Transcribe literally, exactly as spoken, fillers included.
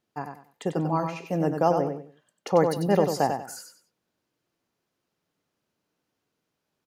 to the marsh in the gully towards Middlesex.